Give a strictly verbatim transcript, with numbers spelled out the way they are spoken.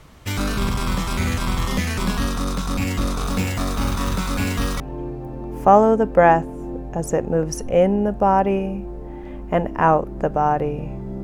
Follow the breath as it moves in the body and out the body.